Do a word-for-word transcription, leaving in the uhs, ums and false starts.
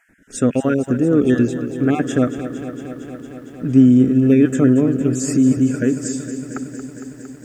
So all I have to do is match up the negative terminal of C D heights